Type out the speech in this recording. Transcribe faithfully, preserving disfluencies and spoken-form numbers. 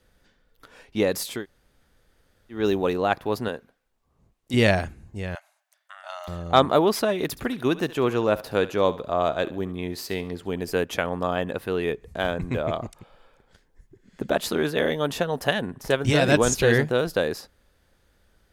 Yeah, it's true. Really what he lacked, wasn't it? Yeah, yeah. Um, um, I will say it's pretty good that Georgia left her job uh, at Win News, seeing as Win is a Channel nine affiliate, and uh, The Bachelor is airing on Channel ten, seven thirty, yeah, Wednesdays true. and Thursdays.